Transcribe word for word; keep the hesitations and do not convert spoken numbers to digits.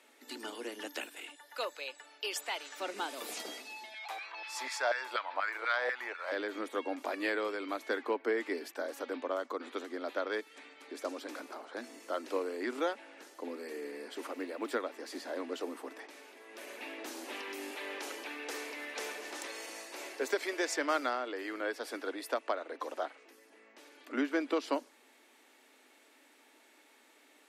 Última hora en la tarde. COPE. Estar informado. Sisa es la mamá de Israel y Israel es nuestro compañero del Máster COPE que está esta temporada con nosotros aquí en la tarde y estamos encantados, ¿eh? Tanto de Isra como de su familia. Muchas gracias, Sisa, ¿eh? Un beso muy fuerte. Este fin de semana leí una de esas entrevistas para recordar. Luis Ventoso